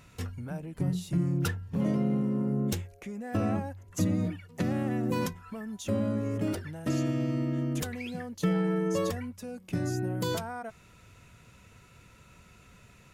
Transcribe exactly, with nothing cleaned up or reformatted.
말을 것이 그날 아침에 먼저 일어나서 Turning on jazz, gentle kiss 널 바라